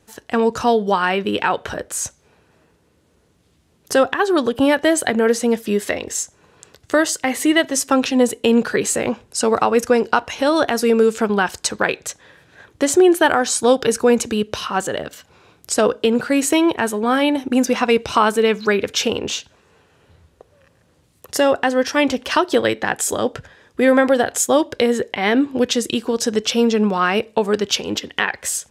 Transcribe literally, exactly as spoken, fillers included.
and we'll call Y the outputs. So as we're looking at this, I'm noticing a few things. First, I see that this function is increasing, so we're always going uphill as we move from left to right. This means that our slope is going to be positive. So increasing as a line means we have a positive rate of change. So as we're trying to calculate that slope, we remember that slope is m, which is equal to the change in y over the change in x.